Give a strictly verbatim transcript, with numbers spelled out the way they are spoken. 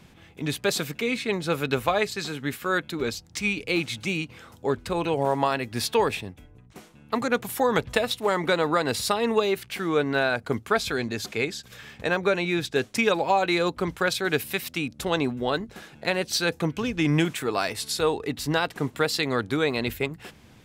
In the specifications of a device, this is referred to as T H D, or total harmonic distortion. I'm going to perform a test where I'm going to run a sine wave through a uh, compressor in this case. And I'm going to use the T L Audio compressor, the fifty twenty-one. And it's uh, completely neutralized, so it's not compressing or doing anything.